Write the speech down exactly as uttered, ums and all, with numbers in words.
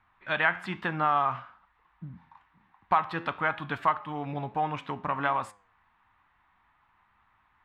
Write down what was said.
реакциите на партията, която де-факто монополно ще управлява